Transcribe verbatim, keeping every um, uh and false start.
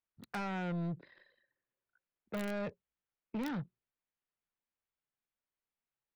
Um, but yeah.